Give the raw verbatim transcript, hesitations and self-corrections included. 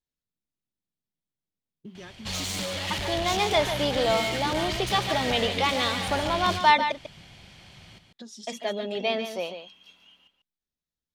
A finales del siglo, la música afroamericana formaba parte estadounidense.